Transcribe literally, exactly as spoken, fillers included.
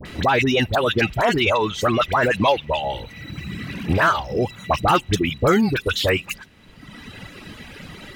by the intelligent pantyhose from the planet Multball. Now, about to be burned at the stake,